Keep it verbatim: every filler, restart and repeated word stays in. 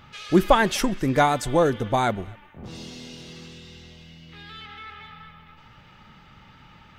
We find truth in God's word, the Bible.